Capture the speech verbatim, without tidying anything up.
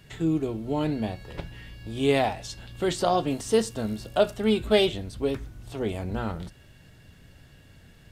two to one method. Yes, for solving systems of three equations with three unknowns.